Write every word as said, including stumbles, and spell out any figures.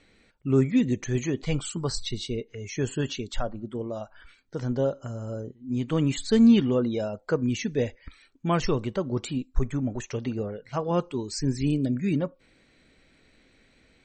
鲁豫的追剧听苏巴斯切切呃学说切差的一个多了，这他的呃你多你生意罗里啊，跟你去呗，马上给他过去，不就忙过去找这个，他话都甚至那么远呢。